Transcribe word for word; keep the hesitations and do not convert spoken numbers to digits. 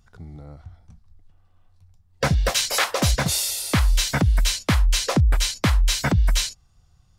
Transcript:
I can uh,